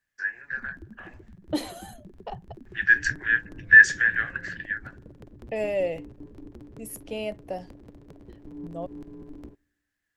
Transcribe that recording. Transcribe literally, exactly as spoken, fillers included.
ainda, né? Então, comida que desce melhor no frio, né? É, esquenta. Nossa,